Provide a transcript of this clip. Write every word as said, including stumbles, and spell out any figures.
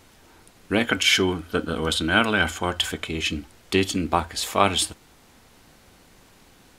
Records show that there was an earlier fortification dating back as far as the